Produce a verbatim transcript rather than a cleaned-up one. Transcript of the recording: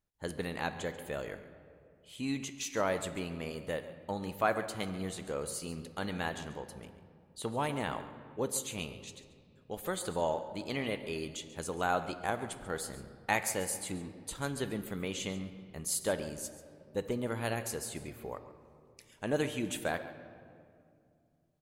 has been an abject failure. Huge strides are being made that only five or ten years ago seemed unimaginable to me. So why now? What's changed? Well, first of all, the internet age has allowed the average person access to tons of information and studies that they never had access to before. Another huge fact